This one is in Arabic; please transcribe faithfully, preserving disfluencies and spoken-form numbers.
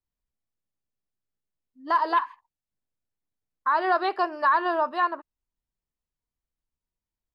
لا لا، علي ربيع كان علي ربيع انا.